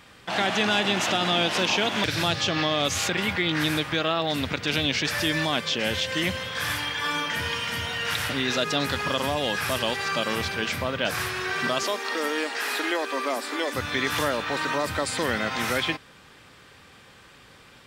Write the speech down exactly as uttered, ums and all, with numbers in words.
один-один становится счет. Перед матчем с Ригой не набирал он на протяжении шести матчей очки. И затем, как прорвало, пожалуйста, вторую встречу подряд. Бросок и с лета, да, с лета переправил после броска Совина. Это не защитник.